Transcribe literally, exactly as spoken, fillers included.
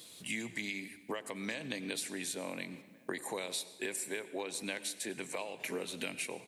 you be recommending this rezoning request if it was next to developed residential?